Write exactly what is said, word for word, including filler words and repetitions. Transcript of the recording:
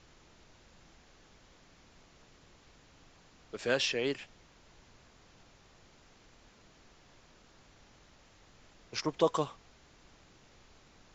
ما فيهاش شعير. مشروب طاقة.